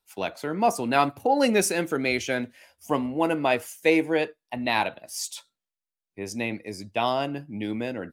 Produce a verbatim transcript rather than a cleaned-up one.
flexor muscle. Now, I'm pulling this information from one of my favorite anatomists. His name is Don Newman, or